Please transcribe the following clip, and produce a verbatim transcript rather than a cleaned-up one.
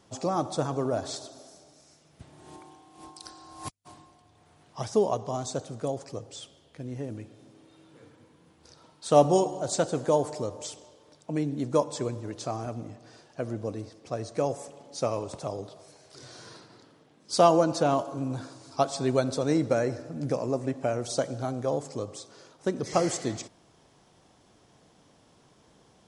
I was glad to have a rest. I thought I'd buy a set of golf clubs. Can you hear me? So I bought a set of golf clubs. I mean, you've got to when you retire, haven't you? Everybody plays golf, so I was told. So I went out and actually went on eBay and got a lovely pair of second-hand golf clubs. I think the postage